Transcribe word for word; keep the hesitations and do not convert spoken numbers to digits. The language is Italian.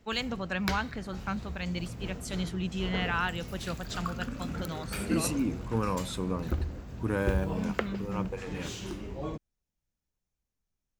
Volendo potremmo anche soltanto prendere ispirazione sull'itinerario e poi ce lo facciamo per conto nostro. Sì, sì, come no, assolutamente. Pure mm-hmm. una bella idea.